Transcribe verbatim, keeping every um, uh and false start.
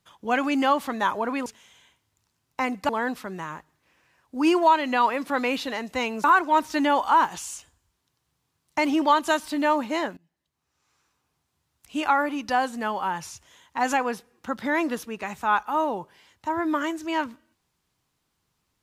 What do we know from that? What do we and learn from that? We want to know information and things. God wants to know us, and he wants us to know him. He already does know us. As I was preparing this week, I thought, oh, that reminds me of